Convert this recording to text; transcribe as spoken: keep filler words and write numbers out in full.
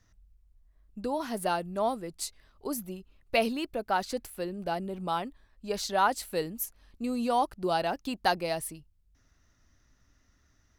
ਦੋ ਹਜ਼ਾਰ ਨੌਂ ਵਿੱਚ ਉਸ ਦੀ ਪਹਿਲੀ ਪ੍ਰਕਾਸ਼ਿਤ ਫ਼ਿਲਮ ਦਾ ਨਿਰਮਾਣ ਯਸ਼ਰਾਜ ਫਿਲਮਜ਼, ਨਿਊਯਾਰਕ ਦੁਆਰਾ ਕੀਤਾ ਗਿਆ ਸੀ।